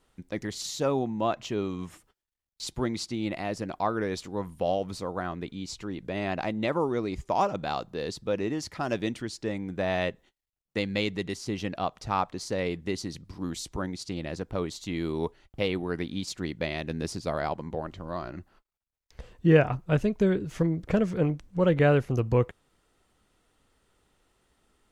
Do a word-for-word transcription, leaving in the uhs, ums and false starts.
Like, there's so much of Springsteen as an artist revolves around the E Street Band. I never really thought about this, but it is kind of interesting that they made the decision up top to say this is Bruce Springsteen as opposed to, hey, we're the E Street Band and this is our album Born to Run. Yeah, I think there, from kind of, and what I gather from the book,